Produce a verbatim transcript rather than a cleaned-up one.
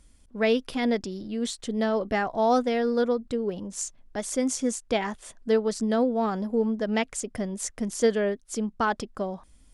Ray Kennedy used to know about all their little doings, but since his death, there was no one whom the Mexicans considered simpático.